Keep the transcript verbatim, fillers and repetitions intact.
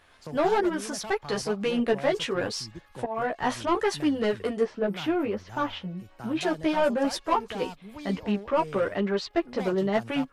No one will suspect us of being adventurous, for as long as we live in this luxurious fashion, we shall pay our bills promptly, and be proper and respectable in every